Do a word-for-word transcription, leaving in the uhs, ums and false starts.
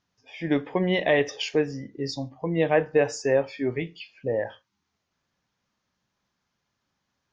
fut le premier à être choisi et son premier adversaire fut Ric Flair.